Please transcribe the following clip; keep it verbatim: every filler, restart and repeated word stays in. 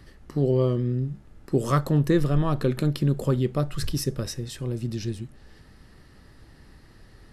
pour, euh, pour raconter vraiment à quelqu'un qui ne croyait pas tout ce qui s'est passé sur la vie de Jésus.